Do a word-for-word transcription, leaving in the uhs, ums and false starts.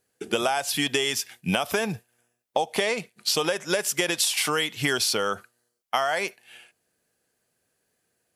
The last few days, nothing? Okay, so let, let's get it straight here, sir. All right?